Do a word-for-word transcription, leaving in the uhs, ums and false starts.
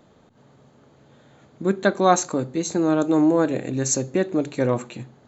будь так ласково песня на родном море лесопед маркировки